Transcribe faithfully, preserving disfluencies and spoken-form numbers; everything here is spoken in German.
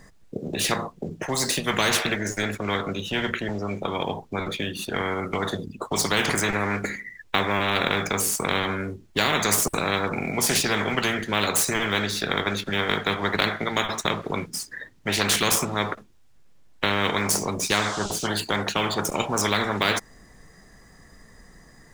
Ich habe positive Beispiele gesehen von Leuten, die hier geblieben sind, aber auch natürlich äh, Leute, die die große Welt gesehen haben. Aber äh, das, ähm, ja, das äh, muss ich dir dann unbedingt mal erzählen, wenn ich, äh, wenn ich mir darüber Gedanken gemacht habe und mich entschlossen habe. Äh, und, und ja, jetzt will ich dann, glaube ich, jetzt auch mal so langsam weiter.